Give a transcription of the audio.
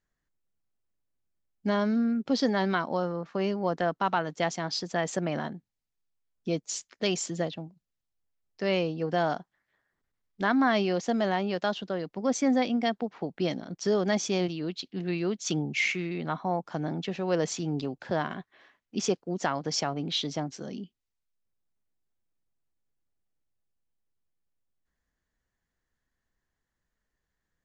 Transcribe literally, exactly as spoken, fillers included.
南不是南马，我回我的爸爸的家乡是在森美兰，也类似在中国。对，有的。南马有，森美兰有，到处都有。不过现在应该不普遍了，只有那些旅游景旅游景区，然后可能就是为了吸引游客啊，一些古早的小零食这样子而已。